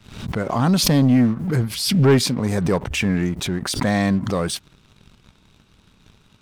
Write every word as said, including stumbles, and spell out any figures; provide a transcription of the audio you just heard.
But I understand you have recently had the opportunity to expand those